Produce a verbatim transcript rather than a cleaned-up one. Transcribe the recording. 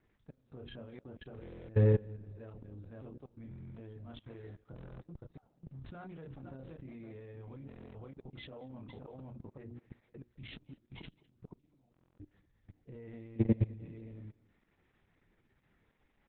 עשרה שערים, זה הרבה יותר טוב ממה שחסר. קבוצה נראית פנטסטי, רואים פה כישרון המשתרון, פישוט, פישוט.